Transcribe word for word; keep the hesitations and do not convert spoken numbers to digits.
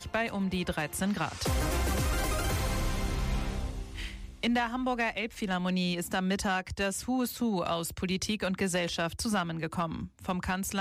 bei um die dreizehn Grad. In der Hamburger Elbphilharmonie ist am Mittag das Who is Who aus Politik und Gesellschaft zusammengekommen. Vom Kanzler